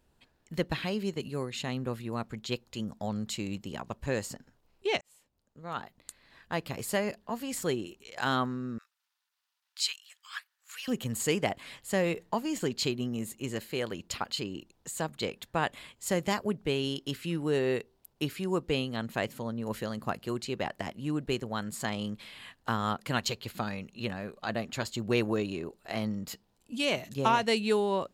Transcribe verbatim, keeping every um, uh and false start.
the behaviour that you're ashamed of, you are projecting onto the other person. Yes. Right. Okay, so obviously, um, gee, I really can see that. So obviously cheating is, is a fairly touchy subject, but so that would be if you were if you were being unfaithful and you were feeling quite guilty about that, you would be the one saying, uh, can I check your phone? You know, I don't trust you. Where were you? And yeah, yeah. either you're